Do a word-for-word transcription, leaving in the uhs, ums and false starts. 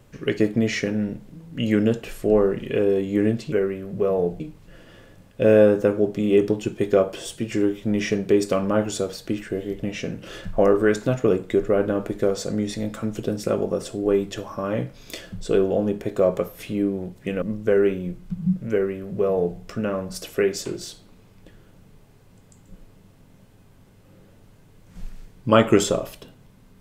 recognition unit for uh, Unity very well. Uh, that will be able to pick up speech recognition based on Microsoft speech recognition. However, it's not really good right now because I'm using a confidence level that's way too high. So it will only pick up a few, you know, very, very well pronounced phrases. Microsoft.